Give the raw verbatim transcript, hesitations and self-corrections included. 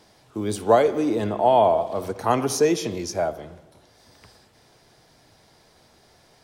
who is rightly in awe of the conversation he's having.